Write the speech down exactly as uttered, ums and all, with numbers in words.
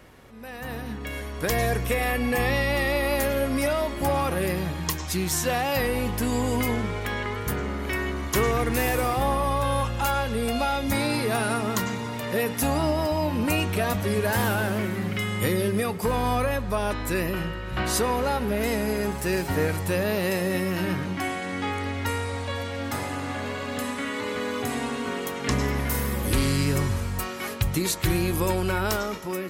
Perché nel mio cuore ci sei tu, tornerò anima mia e tu mi capirai, e il mio cuore batte solamente per te. Io ti scrivo una poesia.